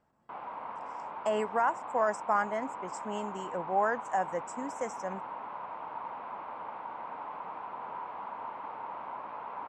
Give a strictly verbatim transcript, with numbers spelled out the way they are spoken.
A rough correspondence between the awards of the two systems